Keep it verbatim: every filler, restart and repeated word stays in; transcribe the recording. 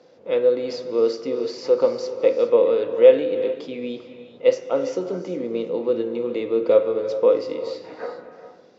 Analysts were still circumspect about a rally in the kiwi as uncertainty remained over the new Labour government's policies.